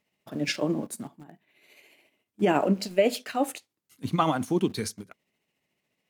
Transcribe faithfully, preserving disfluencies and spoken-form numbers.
in den Shownotes nochmal. Ja, und welche kauft Ich mache mal einen Fototest mit.